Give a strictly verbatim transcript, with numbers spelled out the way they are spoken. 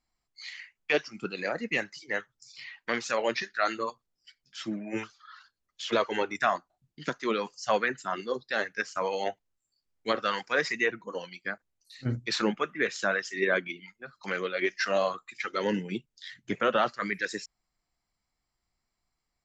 Poi ho aggiunto delle varie piantine, ma mi stavo concentrando su, sulla comodità. Infatti volevo, stavo pensando, ultimamente stavo guardando un po' le sedie ergonomiche, mm. che sono un po' diverse dalle sedie da gaming, come quella che, c'ho, che abbiamo noi, che però tra l'altro a me già si è